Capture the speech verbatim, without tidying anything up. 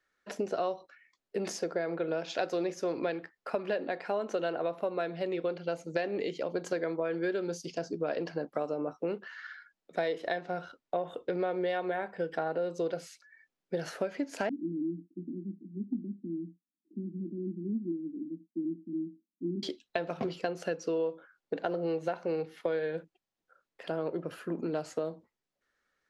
letztens auch Instagram gelöscht. Also nicht so meinen kompletten Account, sondern aber von meinem Handy runter, dass wenn ich auf Instagram wollen würde, müsste ich das über Internetbrowser machen. Weil ich einfach auch immer mehr merke gerade, so dass mir das voll viel Zeit nimmt. Ich einfach mich die ganze Zeit so mit anderen Sachen voll, keine Ahnung, überfluten lasse.